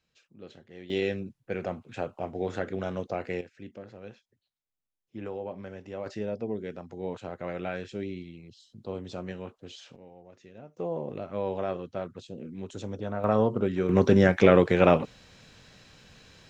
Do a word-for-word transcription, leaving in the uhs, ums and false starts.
Lo saqué bien, pero tampoco, o sea, tampoco saqué una nota que flipa, ¿sabes? Y luego ba- me metí a bachillerato porque tampoco, o sea, acabé de hablar de eso y todos mis amigos, pues, o bachillerato o, la- o grado, tal. Pues eh, muchos se metían a grado, pero yo no tenía claro qué grado.